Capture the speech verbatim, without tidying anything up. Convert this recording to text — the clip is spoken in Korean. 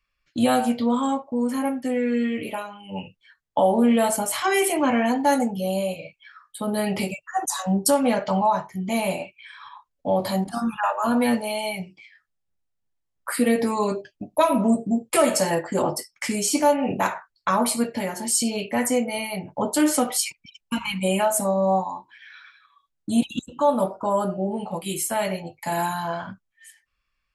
이야기도 하고 사람들이랑 어울려서 사회생활을 한다는 게 저는 되게 큰 장점이었던 것 같은데, 어, 단점이라고 하면은 그래도 꽉 무- 묶여 있잖아요. 그, 어, 그 시간, 나, 아홉 시부터 여섯 시까지는 어쩔 수 없이 그 시간에 매여서 일이 있건 없건 몸은 거기 있어야 되니까.